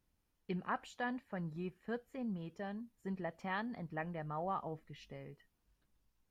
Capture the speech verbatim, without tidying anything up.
Im Abstand von je vierzehn Metern sind Laternen entlang der Mauer aufgestellt.